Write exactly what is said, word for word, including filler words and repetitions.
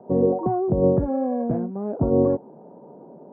Am I under